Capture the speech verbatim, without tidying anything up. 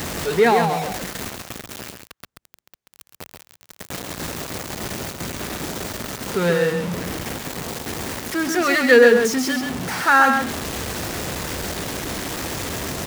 有料吗？对，就是我就觉得其实他。